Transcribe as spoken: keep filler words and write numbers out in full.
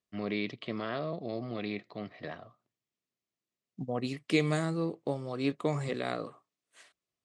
¿Morir quemado o morir congelado? ¿Morir quemado o morir congelado?